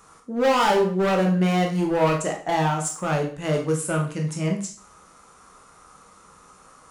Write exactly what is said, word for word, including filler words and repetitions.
"Why, what a man you are to ask!" cried Peg with some contempt.